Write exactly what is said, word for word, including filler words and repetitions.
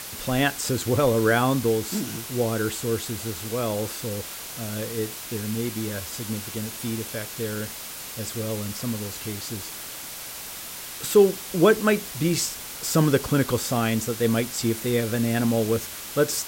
plants as well around those mm-hmm. water sources as well. So uh, it, there may be a significant feed effect there as well in some of those cases. So what might be some of the clinical signs that they might see if they have an animal with, let's